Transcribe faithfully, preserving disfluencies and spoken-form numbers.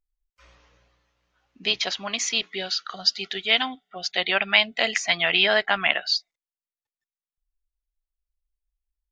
Dichos municipios constituyeron posteriormente el señorío de Cameros.